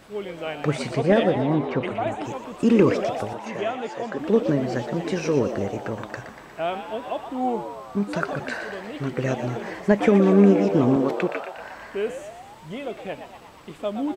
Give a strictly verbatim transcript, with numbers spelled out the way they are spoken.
Пусть дырявый, но он тепленький. И легкий получается. Если плотно вязать, он тяжелый для ребенка. Ну так вот наглядно. На темном не видно, но вот тут